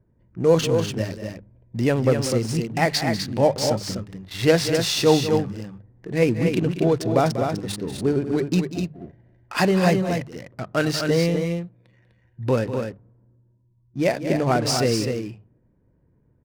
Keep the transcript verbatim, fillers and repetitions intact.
notion was that the young brother said, we actually bought something just to show them that, hey, we can afford to buy stuff in the store. We're, we're equal. I didn't like that. I understand, but you have to know how to say,